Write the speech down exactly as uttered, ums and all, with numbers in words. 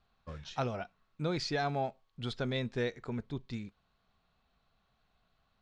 oggi? Allora, noi siamo giustamente come tutti